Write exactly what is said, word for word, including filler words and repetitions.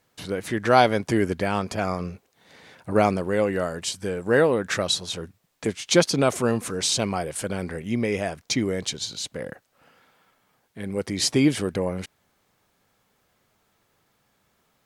If you're driving through the downtown around the rail yards, the railroad trestles are, there's just enough room for a semi to fit under it. You may have two inches to spare. And what these thieves were doing